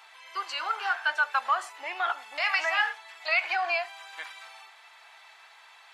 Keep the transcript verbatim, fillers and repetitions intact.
तू जेवून घे आत्ताच्या आत्ता बस. नाही मला प्लेट घेऊन ये.